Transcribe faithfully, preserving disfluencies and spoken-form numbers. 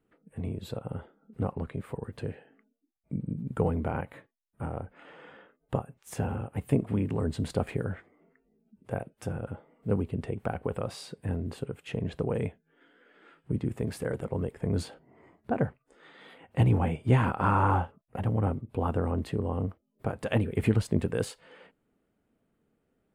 and he's uh, not looking forward to going back. Uh, but uh, I think we learned some stuff here that uh, that we can take back with us and sort of change the way we do things there. That'll make things better. Anyway, yeah, uh, I don't want to blather on too long. But anyway, if you're listening to this,